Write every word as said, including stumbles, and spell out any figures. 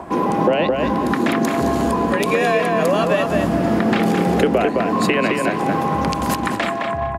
Right? Right? Pretty good. I love it. Goodbye. Goodbye. See you next time.